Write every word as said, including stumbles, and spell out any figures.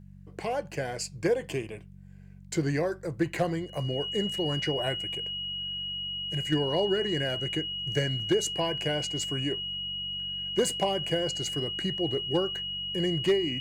podcast dedicated to the art of becoming a more influential advocate. And if you are already an advocate, then this podcast is for you. This podcast is for the people that work and engage